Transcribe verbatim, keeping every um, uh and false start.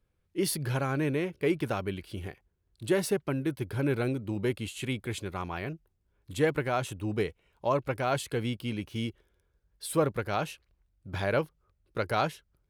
اس گھرانے نے کئی کتابیں لکھی ہیں، جیسے پنڈت گھن رنگ دوبے کی شری کرشن رامائن، جے پرکاش دوبے اور پرکاش کَوی کی لکھی سور پرکاش، بھیرَو پرکاش